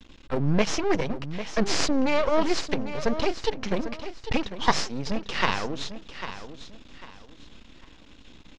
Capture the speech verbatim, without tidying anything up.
Go messing with ink, and smear all his fingers, and take to drink, paint hussies and cows.